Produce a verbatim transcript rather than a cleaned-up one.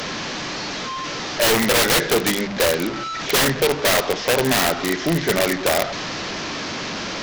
È un brevetto di Intel che ha importato formati e funzionalità